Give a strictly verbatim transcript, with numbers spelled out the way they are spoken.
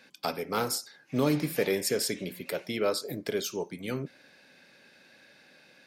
Además, no hay diferencias significativas entre su opinión